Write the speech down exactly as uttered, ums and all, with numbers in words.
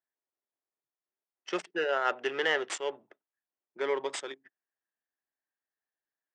شُفت عبد المنعم اتصاب، جاله رباط صليبي؟